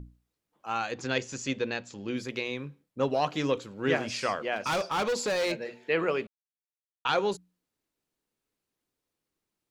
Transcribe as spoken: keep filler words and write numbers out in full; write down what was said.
Uh, it's nice to see the Nets lose a game. Milwaukee looks really yes, sharp. Yes, I, I will say yeah, they, they really. I will.